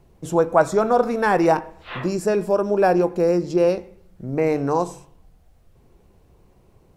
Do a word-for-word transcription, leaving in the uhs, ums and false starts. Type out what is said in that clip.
Su ecuación ordinaria dice el formulario que es y menos